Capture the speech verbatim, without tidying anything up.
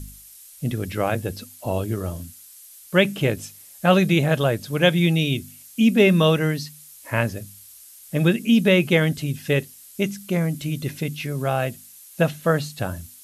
into a drive that's all your own. Brake kits, L E D headlights, whatever you need, eBay Motors has it. And with eBay Guaranteed Fit, it's guaranteed to fit your ride the first time.